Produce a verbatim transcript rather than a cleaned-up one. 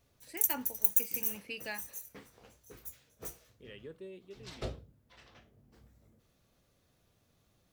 No sé tampoco qué significa. Mira, yo te, yo te digo.